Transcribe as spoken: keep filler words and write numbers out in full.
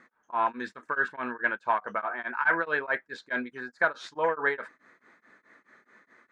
um, is the first one we're going to talk about. And I really like this gun because it's got a slower rate of